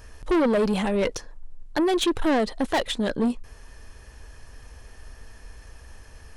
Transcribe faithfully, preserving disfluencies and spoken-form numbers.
Poor Lady Harriet. And then she purred affectionately.